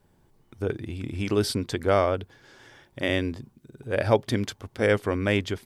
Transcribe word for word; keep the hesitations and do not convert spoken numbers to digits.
that he, he listened to God, and that helped him to prepare for a major